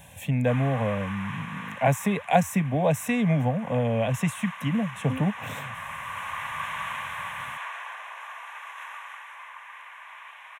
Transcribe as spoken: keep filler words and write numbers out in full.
film d'amour euh, assez, assez beau, assez émouvant, euh, assez subtil surtout. Mmh.